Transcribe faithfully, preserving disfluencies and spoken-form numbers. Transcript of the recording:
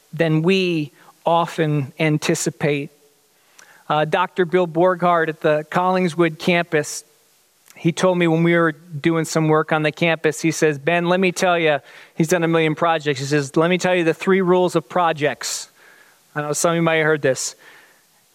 than we often anticipate. Uh, Doctor Bill Borghardt at the Collingswood campus, he told me when we were doing some work on the campus, he says, Ben, let me tell you, he's done a million projects. He says, let me tell you the three rules of projects. I know some of you might have heard this.